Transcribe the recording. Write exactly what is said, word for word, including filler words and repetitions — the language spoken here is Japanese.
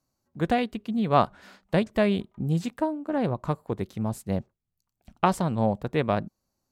具体的には、だいたいにじかんぐらいは確保できますね。朝の、例えば